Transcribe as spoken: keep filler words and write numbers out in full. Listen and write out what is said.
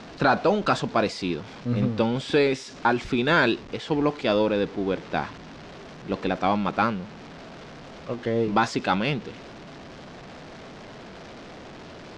trató un caso parecido. Uh-huh. Entonces, al final, esos bloqueadores de pubertad, los que la estaban matando. Ok. Básicamente.